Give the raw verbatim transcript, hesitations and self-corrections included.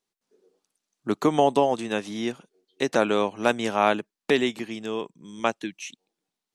Le commandant du navire est alors l'amiral Pellegrino Matteucci.